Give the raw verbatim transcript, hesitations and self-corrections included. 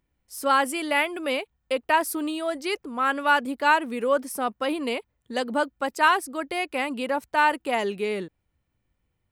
स्वाज़ीलैंडमे एकटा सुनियोजित मानवाधिकार विरोधसँ पहिने लगभग पचास गोटेकेँ गिरफ्तार कयल गेल।